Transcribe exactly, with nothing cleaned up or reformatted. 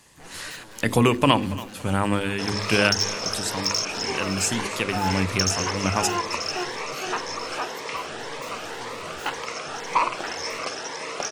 Jag kollade upp honom, för han har gjort eh, också sån eller musik, jag vet inte om han är helt sant, men han